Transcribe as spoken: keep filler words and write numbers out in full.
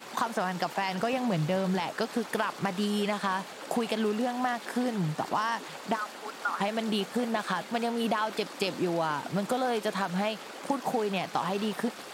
ความสัมพันธ์กับแฟนก็ยังเหมือนเดิมแหละก็คือกลับมาดีนะคะคุยกันรู้เรื่องมากขึ้นแต่ว่าดาวพุธต่อให้มันดีขึ้นนะคะมันยังมีดาวเจ็บๆอยู่อ่ะมันก็เลยจะทำให้พูดคุยเนี่ยต่อให้ดีขึ้น